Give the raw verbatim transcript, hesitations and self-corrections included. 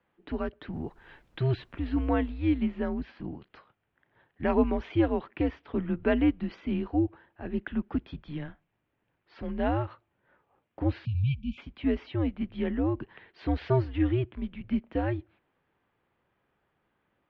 tour à tour, tous plus ou moins liés les uns aux autres. La romancière orchestre le ballet de ses héros avec le quotidien. Son art, consommer des situations et des dialogues, son sens du rythme et du détail,